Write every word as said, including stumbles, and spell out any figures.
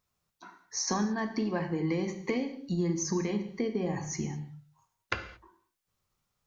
Son nativas del este y el sureste de Asia.